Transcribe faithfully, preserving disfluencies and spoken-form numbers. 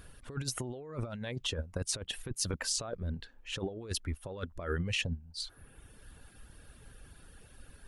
For it is the law of our nature that such fits of excitement shall always be followed by remissions.